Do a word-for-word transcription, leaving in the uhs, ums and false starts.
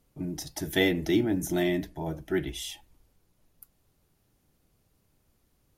and to Van Diemen's Land by the British.